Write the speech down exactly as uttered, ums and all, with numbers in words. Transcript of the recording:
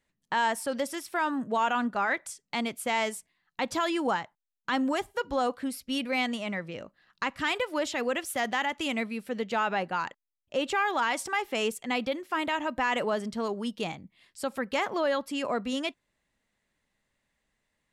Uh, so this is from Wadon Gart, and it says, I tell you what, I'm with the bloke who speed ran the interview. I kind of wish I would have said that at the interview for the job I got. H R lies to my face, and I didn't find out how bad it was until a week in. So forget loyalty or being a